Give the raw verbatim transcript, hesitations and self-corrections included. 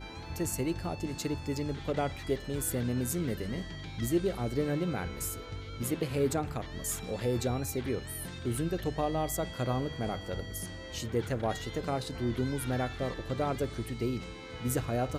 Seri katil içeriklerini bu kadar tüketmeyi sevmemizin nedeni bize bir adrenalin vermesi, bize bir heyecan katması. O heyecanı seviyoruz. Özünde toparlarsak karanlık meraklarımız, şiddete, vahşete karşı duyduğumuz meraklar o kadar da kötü değil. Bizi hayata